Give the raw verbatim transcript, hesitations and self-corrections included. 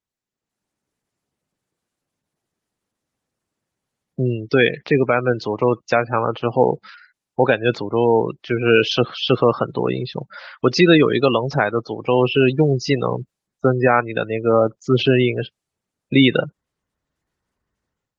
嗯，对，这个版本诅咒加强了之后，我感觉诅咒就是适适合很多英雄。我记得有一个冷彩的诅咒是用技能增加你的那个自适应力的。